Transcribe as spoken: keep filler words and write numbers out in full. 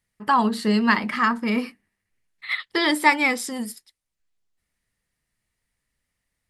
倒水买咖啡，这是三件事。